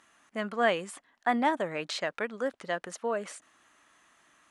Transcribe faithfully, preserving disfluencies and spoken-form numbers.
Then Blaise, another aged shepherd, lifted up his voice.